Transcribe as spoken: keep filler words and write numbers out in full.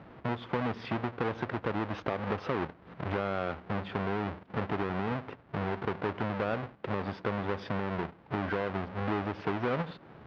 nos fornecido pela Secretaria de Estado da Saúde. Já mencionei anteriormente, em outra oportunidade, que nós estamos vacinando os jovens de dezesseis anos